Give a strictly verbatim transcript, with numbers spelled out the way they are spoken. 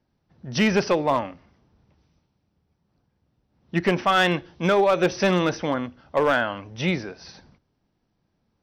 Jesus alone. You can find no other sinless one around. Jesus.